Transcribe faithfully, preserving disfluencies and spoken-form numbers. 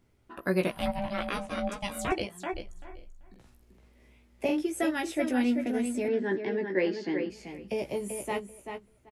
Or go to anchor dot f m to get started. started. Thank you so Thank much you for so joining much for for this series on immigration. immigration. It is it such, is such